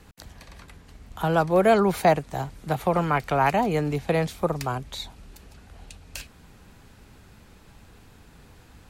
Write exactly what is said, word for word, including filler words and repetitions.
Elabora l'oferta de forma clara i en diferents formats.